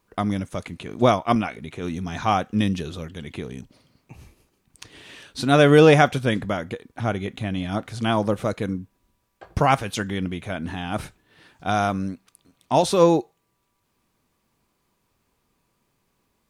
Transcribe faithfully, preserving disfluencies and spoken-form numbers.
I'm going to fucking kill you. Well, I'm not going to kill you. My hot ninjas are going to kill you. So now they really have to think about get, how to get Kenny out, because now their fucking profits are going to be cut in half. Um, also,